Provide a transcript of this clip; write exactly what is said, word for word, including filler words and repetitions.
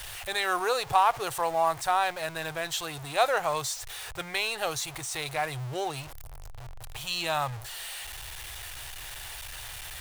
And they were really popular for a long time, and then eventually the other host, the main host, you could say, a guy named Wooly, he, um,